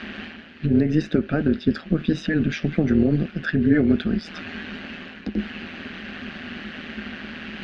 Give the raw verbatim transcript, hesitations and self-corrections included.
Il n'existe pas de titre officiel de champion du monde attribué aux motoristes.